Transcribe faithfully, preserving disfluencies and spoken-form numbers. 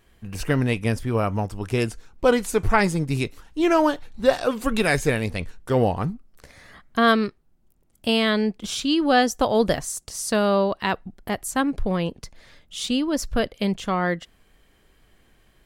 discriminate against people who have multiple kids, but it's surprising to hear. You know what? The, forget I said anything. Go on. Um, and she was the oldest. So at at some point, she was put in charge.